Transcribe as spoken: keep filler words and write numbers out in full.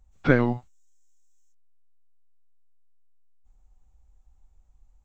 Θεού.